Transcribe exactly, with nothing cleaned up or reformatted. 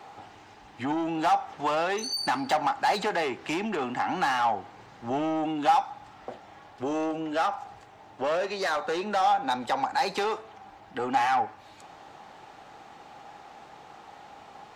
Vuông góc với nằm trong mặt đáy cho đi, kiếm đường thẳng nào vuông góc vuông góc với cái giao tuyến đó nằm trong mặt đáy trước. Đường nào?